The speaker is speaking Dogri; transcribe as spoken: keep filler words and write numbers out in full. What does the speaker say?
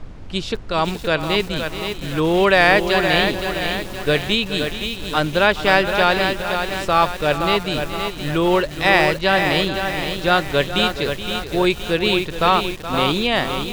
किश कम्म करने दी लोड़ ऐ जां नेईं? गड्डी गी अंदरा शैल चाल्ली साफ करने दी लोड़ ऐ जां नेईं? जां गड्डी च कोई घरीट तां नेईं ऐ?